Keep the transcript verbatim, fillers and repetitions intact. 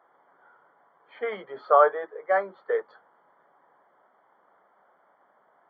She decided against it.